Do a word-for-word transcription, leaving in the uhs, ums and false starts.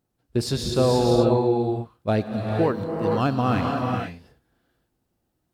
This is so, like, important in my mind